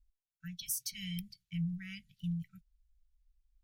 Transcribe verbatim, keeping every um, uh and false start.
I just turned and ran in the opposite.